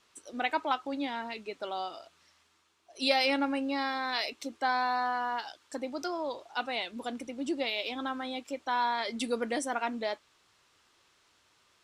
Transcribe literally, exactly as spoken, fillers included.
mereka pelakunya gitu loh. Ya yang namanya kita ketipu tuh apa ya, bukan ketipu juga ya, yang namanya kita juga berdasarkan dat